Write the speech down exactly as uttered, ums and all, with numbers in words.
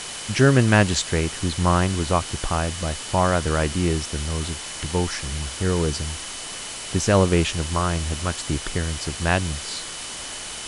The German magistrate, whose mind was occupied by far other ideas than those of devotion and heroism, this elevation of mind had much the appearance of madness.